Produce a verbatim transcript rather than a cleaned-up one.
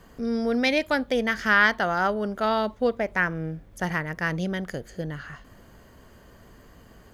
วุ้นไม่ได้กวนตีนนะคะแต่ว่าวุ้นก็พูดไปตามสถานการณ์ที่มันเกิดขึ้นนะคะ